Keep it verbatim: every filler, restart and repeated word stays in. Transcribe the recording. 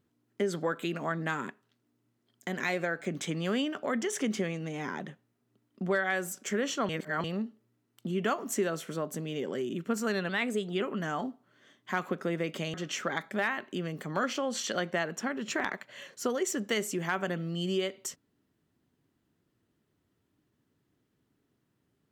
is working or not, and either continuing or discontinuing the ad. Whereas traditional marketing, you don't see those results immediately. You put something in a magazine, you don't know how quickly they came to track that. Even commercials, shit like that, it's hard to track. So at least with this, you have an immediate